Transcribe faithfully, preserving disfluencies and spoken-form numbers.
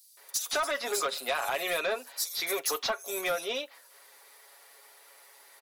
복잡해지는 것이냐, 아니면은 지금 교착 국면이